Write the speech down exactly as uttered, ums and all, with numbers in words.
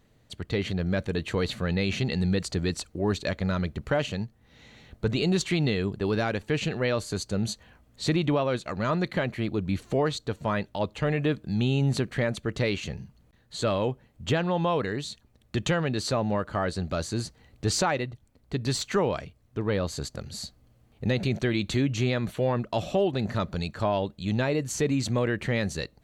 transportation the method of choice for a nation in the midst of its worst economic depression. But the industry knew that without efficient rail systems, city dwellers around the country would be forced to find alternative means of transportation. So, General Motors, determined to sell more cars and buses, decided to destroy the rail systems. In nineteen thirty-two, G M formed a holding company called United Cities Motor Transit.